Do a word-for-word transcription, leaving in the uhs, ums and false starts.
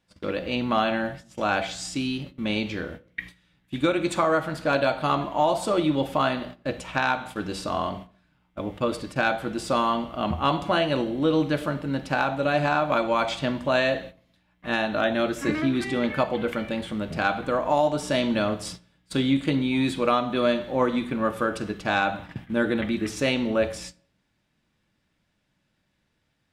Go to A minor slash C major. If you go to guitar reference guide dot com, also you will find a tab for the song. I will post a tab for the song. Um, I'm playing it a little different than the tab that I have. I watched him play it, and I noticed that he was doing a couple different things from the tab, but they're all the same notes. So you can use what I'm doing, or you can refer to the tab, and they're going to be the same licks